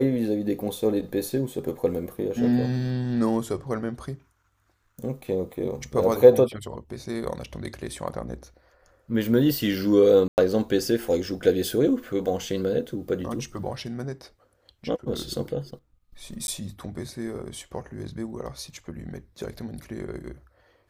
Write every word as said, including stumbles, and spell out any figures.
vis-à-vis des consoles et de P C ou c'est à peu près le même prix à chaque fois? Hmm, non, c'est à peu près le même prix. Ok, ok. Ouais. Tu peux Et avoir des après, toi, promotions sur le P C en achetant des clés sur internet. mais je me dis, si je joue, euh, par exemple, P C, il faudrait que je joue clavier-souris ou je peux brancher une manette ou pas du Ah, tout? tu peux brancher une manette. Tu Ah, bah, peux, c'est sympa ça. si, si ton P C euh, supporte l'U S B ou alors si tu peux lui mettre directement une clé euh,